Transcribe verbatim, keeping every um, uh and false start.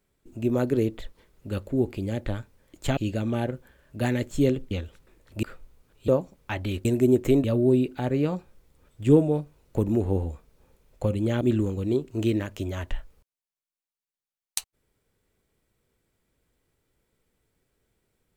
gi Margaret Gakuo Kenyatta cha higa mar gana achiel piel gi yo adek. Gin gi nyithind yawuoyi ariyo, Jomo kod Muhoho, kod nyako miluongo ni Ngina Kenyatta.